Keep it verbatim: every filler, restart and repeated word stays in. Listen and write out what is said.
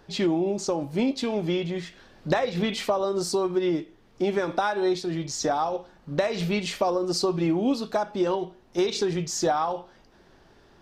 vinte e um, são vinte e um vídeos, dez vídeos falando sobre inventário extrajudicial, dez vídeos falando sobre uso capião extrajudicial.